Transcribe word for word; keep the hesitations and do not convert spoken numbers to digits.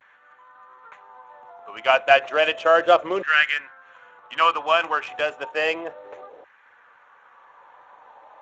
But we got that dreaded charge off Moondragon. You know the one where she does the thing?